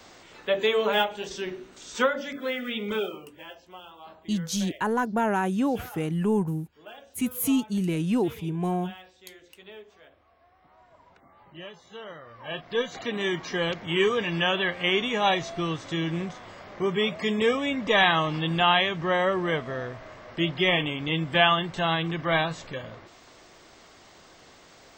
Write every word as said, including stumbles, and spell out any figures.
Ìjì alágbára yóò fẹ́ lóru títí ilẹ̀ yóò fi mọ́. Yes, sir. At this canoe trip, you and another eighty high school students will be canoeing down the Niobrara River, beginning in Valentine, Nebraska.